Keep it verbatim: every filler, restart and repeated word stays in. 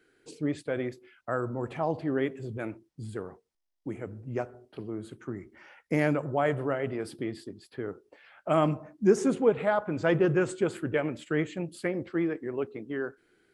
three studies, our mortality rate has been zero. We have yet to lose a tree, and a wide variety of species too. Um, this is what happens. I did this just for demonstration. Same tree that you're looking here